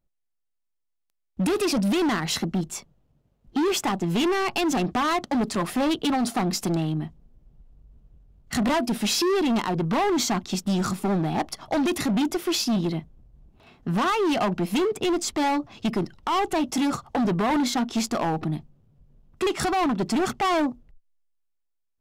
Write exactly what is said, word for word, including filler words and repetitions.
Dit is het winnaarsgebied. Hier staat de winnaar en zijn paard om de trofee in ontvangst te nemen. Gebruik de versieringen uit de bonuszakjes die je gevonden hebt om dit gebied te versieren. Waar je je ook bevindt in het spel, je kunt altijd terug om de bonuszakjes te openen. Klik gewoon op de terugpijl.